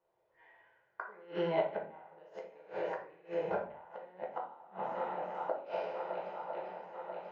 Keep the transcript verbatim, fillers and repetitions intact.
creating it, but not for the sake of just creating it. Um, so